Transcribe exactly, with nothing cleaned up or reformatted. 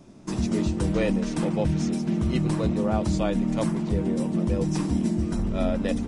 Situational awareness of officers, even when you're outside the coverage area of an L T E uh, network.